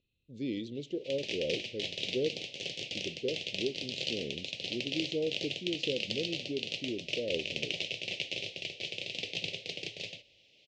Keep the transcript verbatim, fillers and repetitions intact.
These Mister Arkwright has bred to the best working strains, with the result that he has had many good field trials made.